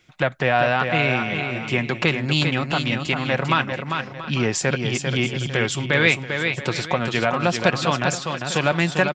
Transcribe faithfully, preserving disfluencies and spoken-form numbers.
Plateada, eh, entiendo que el niño también tiene un hermano, y ese, y- y- y- pero es un bebé. Entonces, cuando llegaron las personas, solamente al